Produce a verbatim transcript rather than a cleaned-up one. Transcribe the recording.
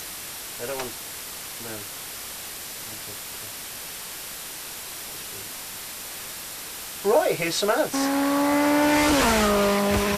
The other one's no. Right, here's some ads.